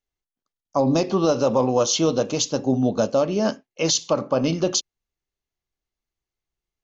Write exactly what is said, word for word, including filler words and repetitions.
El mètode d'avaluació d'aquesta convocatòria és per panell d'expedients.